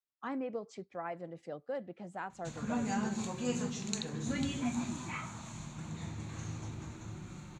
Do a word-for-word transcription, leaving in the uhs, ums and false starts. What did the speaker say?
I'm able to thrive and to feel good because that's our device.